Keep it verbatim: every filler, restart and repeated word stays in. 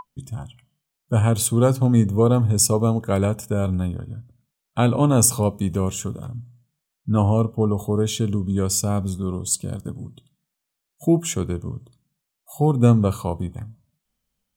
بیتر. به هر صورت امیدوارم حسابم غلط در نیاید. الان از خواب بیدار شدم. نهار پلو خورش لوبیا سبز درست کرده بود. خوب شده بود. خوردم و خوابیدم.